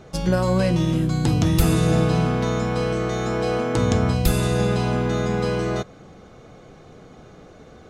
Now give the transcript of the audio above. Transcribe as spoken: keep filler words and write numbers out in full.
blowing in the wind.